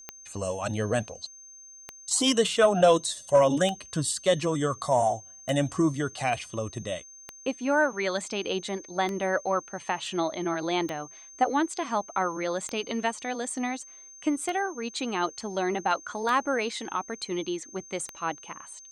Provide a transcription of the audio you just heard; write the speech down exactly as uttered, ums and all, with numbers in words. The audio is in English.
flow on your rentals. See the show notes for a link to schedule your call and improve your cash flow today. If you're a real estate agent, lender, or professional in Orlando that wants to help our real estate investor listeners, consider reaching out to learn about collaboration opportunities with this podcast.